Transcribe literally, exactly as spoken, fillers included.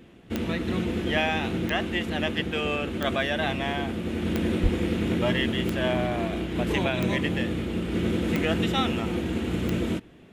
Ya gratis, ada fitur prabayara, ana bari bisa masih bang edit ya. Si gratis ana.